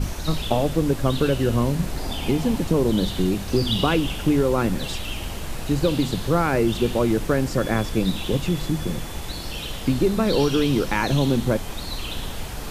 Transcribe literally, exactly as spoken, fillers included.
All from the comfort of your home? Isn't a total mystery with Byte clear aligners. Just don't be surprised if all your friends start asking, what's your secret? Begin by ordering your at-home impression